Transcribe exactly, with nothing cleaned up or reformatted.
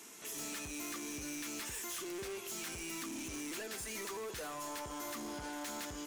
Shake it, let me see you go down.